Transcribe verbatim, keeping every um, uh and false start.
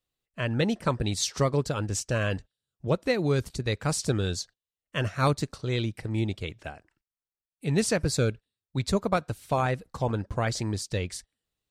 and many companies struggle to understand what they're worth to their customers and how to clearly communicate that. In this episode, we talk about the five common pricing mistakes